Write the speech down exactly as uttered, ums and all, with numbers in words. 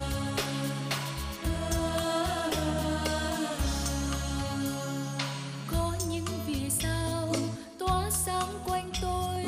Có những vì sao tỏa sáng quanh tôi,